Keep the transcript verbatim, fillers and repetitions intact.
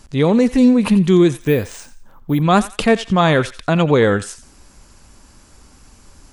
The only thing we can do is this. We must catch Myers unawares.